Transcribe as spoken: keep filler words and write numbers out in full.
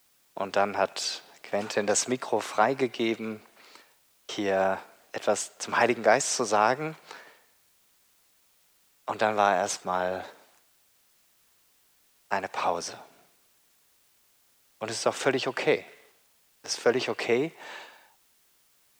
Und dann hat Quentin das Mikro freigegeben, hier etwas zum Heiligen Geist zu sagen. Und dann war erstmal eine Pause. Und es ist auch völlig okay. Es ist völlig okay.